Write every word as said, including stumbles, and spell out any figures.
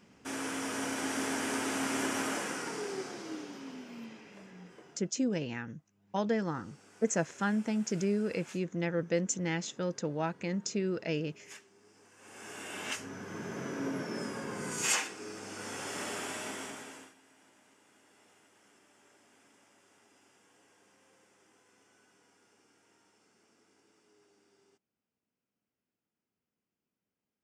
to two A M all day long. It's a fun thing to do if you've never been to Nashville, to walk into a